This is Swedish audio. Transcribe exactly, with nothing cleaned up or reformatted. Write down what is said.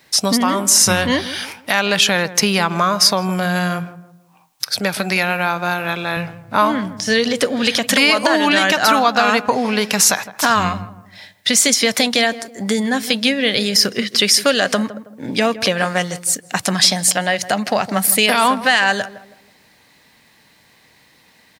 någonstans. Mm. Mm. Eller så är det ett tema som, som jag funderar över. Eller, ja. mm. Så det är lite olika trådar? Det är olika trådar ja, och det är på olika sätt. Ja. Precis, för jag tänker att dina figurer är ju så uttrycksfulla. Att de, jag upplever dem väldigt, att de har känslorna utanpå. Att man ser ja. så väl.